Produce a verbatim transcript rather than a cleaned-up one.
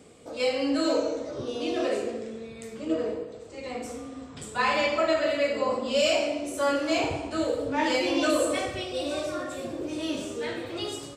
ಎಂದು ಇನ್ನು ಬರಿ ಇನ್ನು ಬರಿ three times ಬಾಯಿ ಇಟ್ಕೊಂಡೆ ಬರಿಬೇಕು ಎ ಸೊನ್ನೆ ದು ಎಂದು